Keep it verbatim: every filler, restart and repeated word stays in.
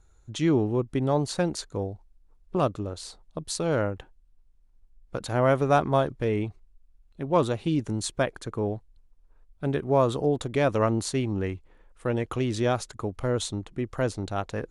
Duel would be nonsensical, bloodless, absurd. But however that might be, it was a heathen spectacle, and it was altogether unseemly for an ecclesiastical person to be present at it.